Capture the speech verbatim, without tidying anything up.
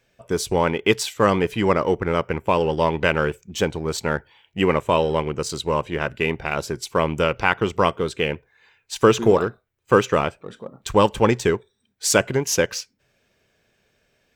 this one. It's from, if you want to open it up and follow along, Ben, or if, gentle listener, you want to follow along with us as well if you have Game Pass. It's from the Packers-Broncos game. It's first quarter, first drive, first quarter, twelve twenty-two, second and six.